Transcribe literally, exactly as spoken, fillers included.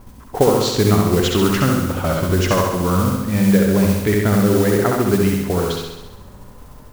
Corpse did not wish to return to the hut of the charcoal burner, and at length they found their way out of the deep forest.